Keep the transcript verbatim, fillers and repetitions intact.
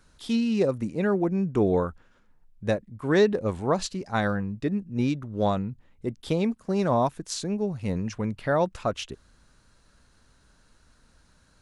key of the inner wooden door. That grid of rusty iron didn't need one. It came clean off its single hinge when Carol touched it.